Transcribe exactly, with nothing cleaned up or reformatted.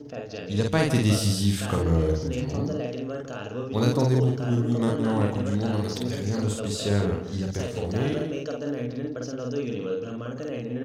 Il n'a pas été décisif comme euh, Coupe du Monde. On attendait beaucoup de lui maintenant à la Coupe du Monde, on attendait rien de spécial. Il a performé.